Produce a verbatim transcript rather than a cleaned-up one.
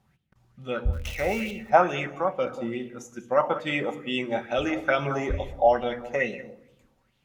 The K-Halley property is the property of being a Halley family of order "K".